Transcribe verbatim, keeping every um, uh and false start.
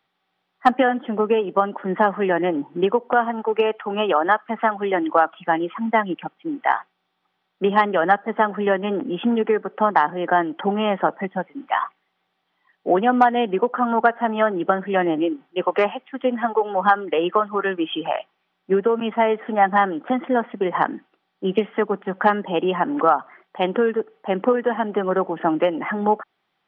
한편 중국의 이번 군사훈련은 미국과 한국의 동해연합해상훈련과 기간이 상당히 겹칩니다. 미한 연합해상훈련은 이십육일부터 나흘간 동해에서 펼쳐집니다. 오 년 만에 미국 항모가 참여한 이번 훈련에는 미국의 핵추진 항공모함 레이건호를 위시해 유도미사일 순양함 챈슬러스빌함, 이지스 구축함 베리함과 벤톨드, 벤폴드함 등으로 구성된 항모